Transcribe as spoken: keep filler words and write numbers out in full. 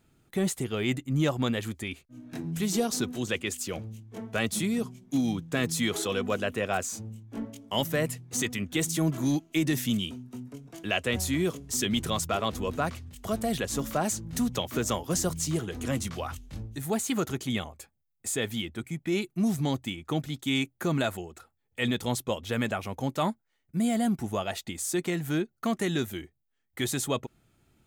qu'un stéroïde ni hormone ajoutée. Plusieurs se posent la question, peinture ou teinture sur le bois de la terrasse? En fait, c'est une question de goût et de fini. La teinture, semi-transparente ou opaque, protège la surface tout en faisant ressortir le grain du bois. Voici votre cliente. Sa vie est occupée, mouvementée et compliquée comme la vôtre. Elle ne transporte jamais d'argent comptant, mais elle aime pouvoir acheter ce qu'elle veut quand elle le veut. Que ce soit pour